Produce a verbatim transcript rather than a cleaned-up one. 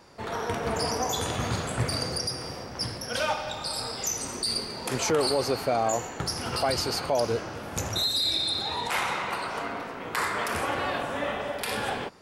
I'm sure it was a foul. Pisus called it.